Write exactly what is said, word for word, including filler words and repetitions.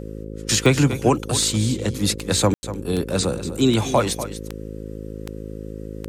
Du skal ikke løbe rundt og sige, at vi skal, som, øh, altså, en af de højst